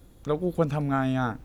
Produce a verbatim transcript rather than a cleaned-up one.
แล้วกูควรทำไงอ่ะ